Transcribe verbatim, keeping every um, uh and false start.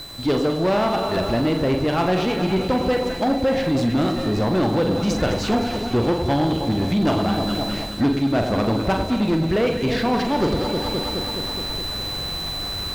Gears of War, la planète a été ravagée et des tempêtes empêchent les humains, désormais en voie de disparition, de reprendre une vie normale. Le climat fera donc partie du gameplay et changera de